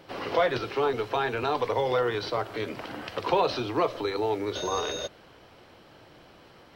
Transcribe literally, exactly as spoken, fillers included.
The fighters are trying to find her now, but the whole area is socked in. The course is roughly along this line.